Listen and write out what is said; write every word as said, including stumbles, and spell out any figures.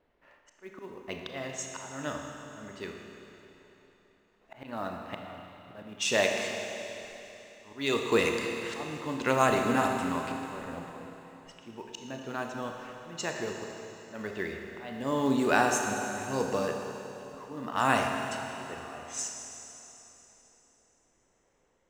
It's pretty cool. I guess. I don't know. Number two. Hang on, hang on. Let me check. Real quick. Fammi controllare un attimo. Che Scrivo, ci metto un attimo. Let me check real quick. Number three. I know you asked me for help, but who am I to give advice?